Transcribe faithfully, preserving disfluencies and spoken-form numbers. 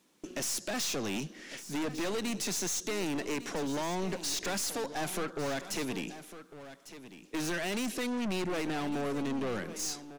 especially the ability to sustain a prolonged, stressful effort or activity. Is there anything we need right now more than endurance?